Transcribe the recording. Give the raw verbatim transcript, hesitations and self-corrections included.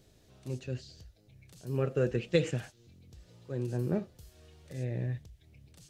muchos han muerto de tristeza, cuentan, ¿no? Eh,